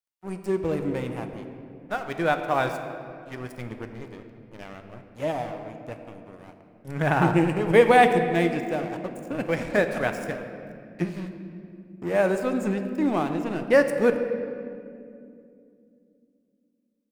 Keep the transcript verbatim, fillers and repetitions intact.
We do believe in being happy. No, we do advertise you listening to good music in our own way. Yeah, we definitely do that. we're, we're actually major sellouts. We're trust. Yeah, this one's an interesting one, isn't it? Yeah, it's good.